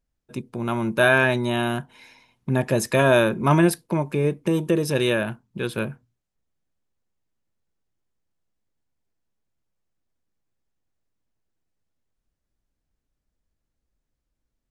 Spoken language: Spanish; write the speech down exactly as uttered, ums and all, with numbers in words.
tipo una montaña, una cascada, más o menos como que te interesaría, yo sé.